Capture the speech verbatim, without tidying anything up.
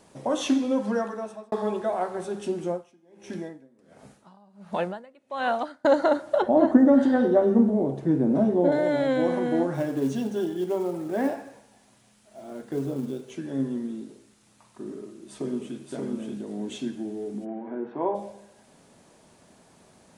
어, 신문을 부랴부랴 사서 보니까 아, 그래서 김수환 추경이 추경된 거야. 어, 얼마나 기뻐요. 어, 그러니까 제가 야 이건 뭐 어떻게 되나 이거 음. 뭘, 뭘 해야 되지 이제 이러는데 아, 그래서 이제 추경님이 그 소윤 씨, 장윤 씨 오시고 뭐 해서